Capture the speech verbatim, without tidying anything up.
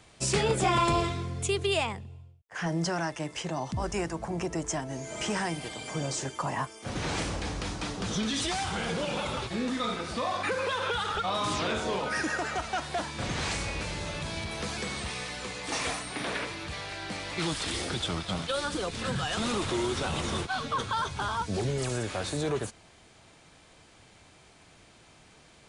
시제 티비엔 간절하게 빌어 어디에도 공개되지 않은 비하인드도 보여줄 거야. 무슨 짓이야? 공기가 그랬어? 아 잘했어. 이거 그쵸 그쵸. 일어나서 옆으로 가요? 손으로 들어오지 않았어. 모든 분들이 다 씨지로